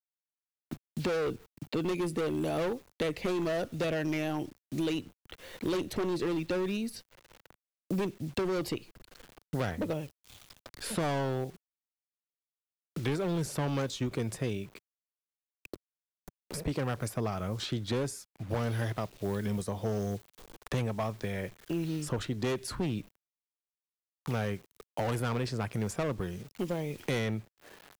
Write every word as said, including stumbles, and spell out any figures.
the the niggas that know that came up that are now late late twenties, early thirties, the, the real tea. Right. But go ahead. So there's only so much you can take. Speaking of reference to Latto, she just won her hip hop award, and it was a whole thing about that. Mm-hmm. So she did tweet like, all these nominations I can't even celebrate. Right. And